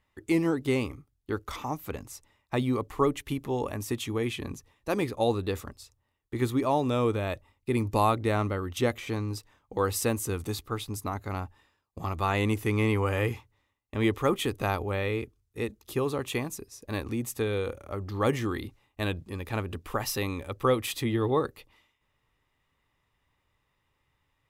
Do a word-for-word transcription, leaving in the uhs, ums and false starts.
Your inner game, your confidence, how you approach people and situations, that makes all the difference. Because we all know that getting bogged down by rejections or a sense of this person's not going to want to buy anything anyway, and we approach it that way, it kills our chances and it leads to a drudgery and a, and a kind of a depressing approach to your work.